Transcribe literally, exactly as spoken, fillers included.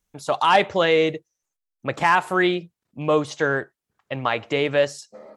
So I played McCaffrey, Mostert, and Mike Davis.